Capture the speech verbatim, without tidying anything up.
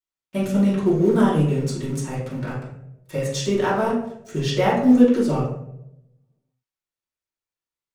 hängt von den Corona-Regeln zu dem Zeitpunkt ab. Fest steht aber, für Stärkung wird gesorgt.